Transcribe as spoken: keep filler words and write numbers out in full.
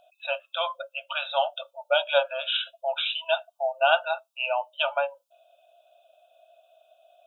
Cette taupe est présente au Bangladesh, en Chine, en Inde et en Birmanie.